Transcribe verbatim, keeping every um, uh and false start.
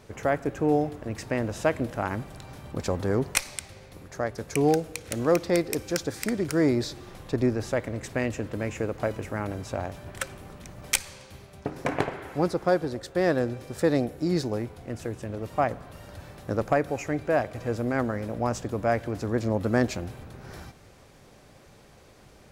Retract the tool and expand a second time, which I'll do. Retract the tool and rotate it just a few degrees to do the second expansion to make sure the pipe is round inside. Once the pipe is expanded, the fitting easily inserts into the pipe. Now the pipe will shrink back. It has a memory and it wants to go back to its original dimension.